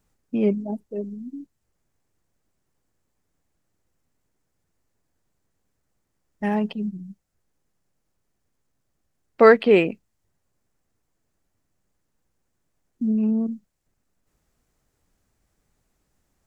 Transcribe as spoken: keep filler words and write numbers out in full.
E ele nasceu. Ai, que bom. Por quê? Hum,